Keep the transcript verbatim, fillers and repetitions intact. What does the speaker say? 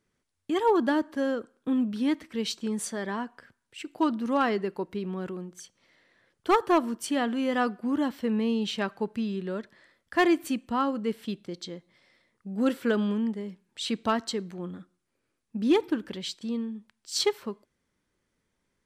Era odată un biet creștin sărac și cu o droaie de copii mărunți. Toată avuția lui era gura femeii și a copiilor care țipau de fitece, guri flămânde și pace bună. Bietul creștin ce făcu?